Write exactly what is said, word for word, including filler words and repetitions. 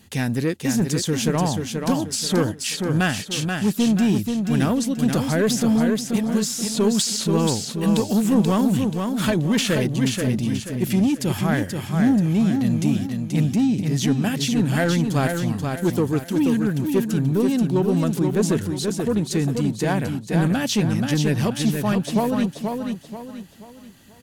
Candidate isn't to search at all. Don't search, match with Indeed. When I was looking to hire someone, it was so slow and overwhelming. I wish I had used Indeed. If you need to hire, you need Indeed. Indeed is your matching and hiring platform with over three hundred fifty million global monthly visitors, according to Indeed data, and a matching engine that helps you find quality, quality, quality, quality.